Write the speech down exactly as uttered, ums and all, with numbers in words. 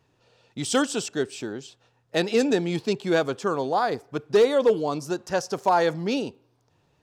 You search the Scriptures, and in them you think you have eternal life, but they are the ones that testify of me.